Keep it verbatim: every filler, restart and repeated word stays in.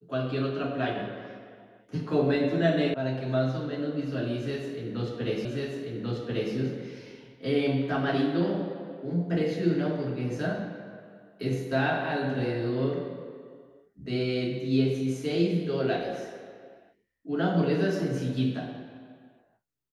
cualquier otra playa. Te comento una anécdota para que más o menos visualices eh, los precios, eh, los precios. En Tamarindo, un precio de una hamburguesa está alrededor de dieciséis dólares. Una hamburguesa sencillita.